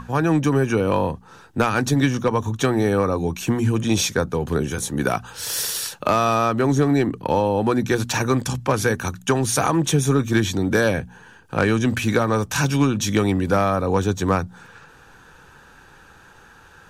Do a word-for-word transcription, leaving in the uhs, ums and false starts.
환영 좀 해줘요. 나 안 챙겨줄까봐 걱정이에요라고 김효진 씨가 또 보내주셨습니다. 아, 명수 형님, 어, 어머니께서 작은 텃밭에 각종 쌈 채소를 기르시는데 아, 요즘 비가 안 와서 타 죽을 지경입니다라고 하셨지만